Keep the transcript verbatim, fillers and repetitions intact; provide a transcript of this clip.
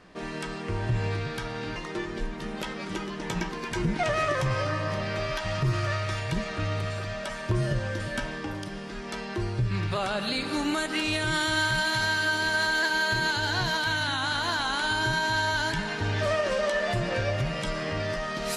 Bali Umaria